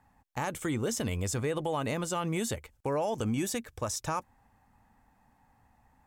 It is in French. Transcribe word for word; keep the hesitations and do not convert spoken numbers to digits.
Ad-free listening is available on Amazon Music for all the music plus top